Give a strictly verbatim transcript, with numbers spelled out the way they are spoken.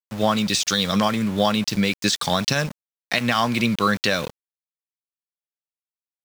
wanting to stream. I'm not even wanting to make this content. And now I'm getting burnt out.